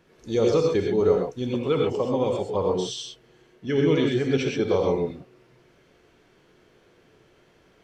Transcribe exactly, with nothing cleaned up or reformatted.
Yerẓa tibbura, yenneqḍib uxxam ɣef uqerru-s. Yiwen ur yefhim d acu i d-iḍerrun.